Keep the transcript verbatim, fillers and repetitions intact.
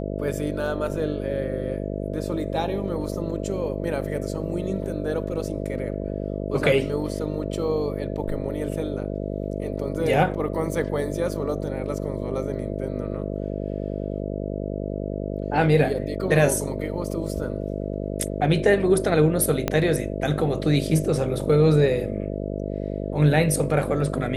Pues sí, nada más el eh, de solitario me gusta mucho. Mira, fíjate, soy muy nintendero, pero sin querer. O okay. sea, a mí me gusta mucho el Pokémon y el Zelda. Entonces, ¿ya? Por consecuencia, suelo tener las consolas de Nintendo, ¿no? Ah, mira. ¿Y a ti como, como qué juegos te gustan? A mí también me gustan algunos solitarios y tal como tú dijiste, o sea, los juegos de online son para jugarlos con amigos.